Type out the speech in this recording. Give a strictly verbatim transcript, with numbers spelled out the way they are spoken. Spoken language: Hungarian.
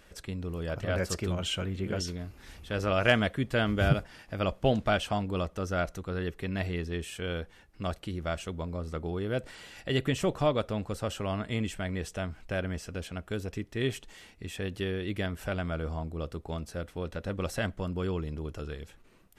indulóját játszottunk. Marssal, így igaz. Igen. És ezzel a remek ütemben, ezzel a pompás hangulattal zártuk az egyébként nehéz és uh, nagy kihívásokban gazdag óévet. Egyébként sok hallgatónkhoz hasonlóan én is megnéztem természetesen a közvetítést, és egy uh, igen felemelő hangulatú koncert volt, tehát ebből a szempontból jól indult az év.